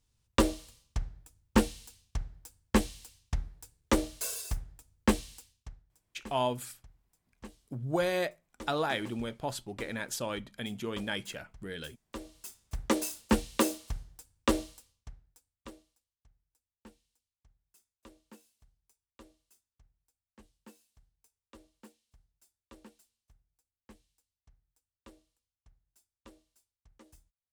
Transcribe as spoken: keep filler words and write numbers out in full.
Of where allowed and where possible, getting outside and enjoying nature, really.